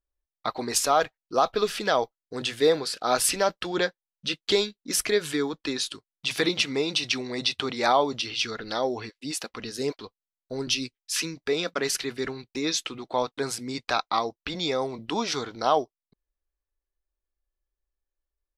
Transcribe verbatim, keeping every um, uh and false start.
a começar lá pelo final, onde vemos a assinatura de quem escreveu o texto. Diferentemente de um editorial de jornal ou revista, por exemplo, onde se empenha para escrever um texto do qual transmita a opinião do jornal,